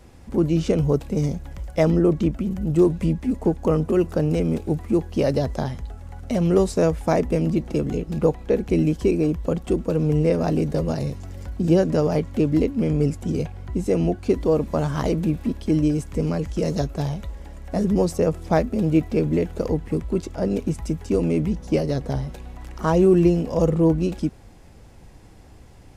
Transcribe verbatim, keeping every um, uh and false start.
Position होते हैं। एम्लोटिपिन जो बीपी को कंट्रोल करने में उपयोग किया जाता है। एम्लोसर्फ five M G tablet doctor के लिखे गई पर्चों पर मिलने वाली दवा है। यह दवाई टेबलेट में मिलती है। इसे मुख्य तौर पर हाई बीपी के लिए इस्तेमाल किया जाता है। एल्मोसर्फ फाइव एम जी टेबलेट का उपयोग कुछ अन्य स्थितियों में भी किया जाता है। आयु, लिंग और रोगी की